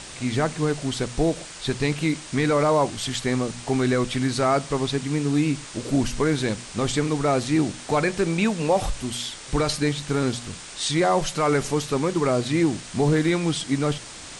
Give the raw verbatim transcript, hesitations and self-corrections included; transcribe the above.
que já que o recurso é pouco, você tem que melhorar o sistema como ele é utilizado para você diminuir o custo. Por exemplo, nós temos no Brasil quarenta mil mortos por acidente de trânsito. Se a Austrália fosse o tamanho do Brasil, morreríamos, e nós